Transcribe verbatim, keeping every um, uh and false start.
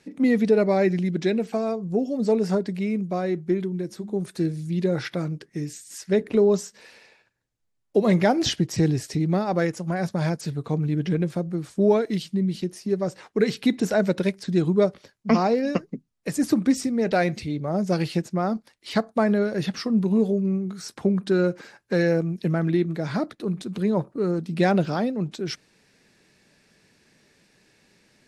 Mit mir wieder dabei die liebe Jennifer. Worum soll es heute gehen bei Bildung der Zukunft? Widerstand ist zwecklos. Um ein ganz spezielles Thema, aber jetzt auch mal erstmal herzlich willkommen, liebe Jennifer, bevor ich nämlich jetzt hier was, oder ich gebe das einfach direkt zu dir rüber, weil es ist so ein bisschen mehr dein Thema, sage ich jetzt mal. Ich habe meine, ich habe schon Berührungspunkte ähm, in meinem Leben gehabt und bringe auch äh, die gerne rein und äh,